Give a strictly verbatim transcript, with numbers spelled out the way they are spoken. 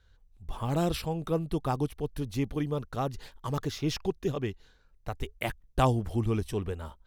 ভাড়ার সংক্রান্ত কাগজপত্রের যে পরিমাণ কাজ আমাকে শেষ করতে হবে, তাতে একটাও ভুল হলে চলবে না।